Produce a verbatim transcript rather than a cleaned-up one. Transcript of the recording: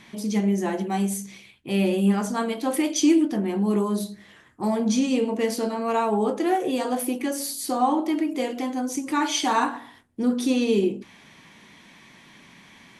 de amizade, mas é, em relacionamento afetivo também, amoroso, onde uma pessoa namora a outra e ela fica só o tempo inteiro tentando se encaixar no que